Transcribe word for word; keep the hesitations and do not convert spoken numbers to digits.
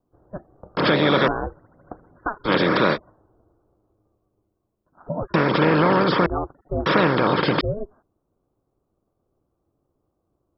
Taking a look at fascinating play. Fortunately, Lawrence went off friend after